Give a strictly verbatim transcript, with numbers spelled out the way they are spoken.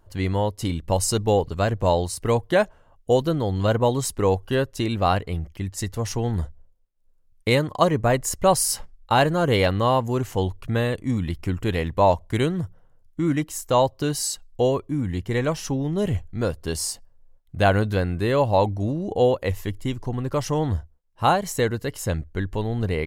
at vi må tilpasse både verbalspråket og det nonverbale språket til hver enkelt situasjon. En arbeidsplass er en arena hvor folk med ulik kulturell bakgrunn, ulik status og ulike relasjoner møtes. Det er nødvendig å ha god og effektiv kommunikasjon. Her ser du et eksempel på noen regler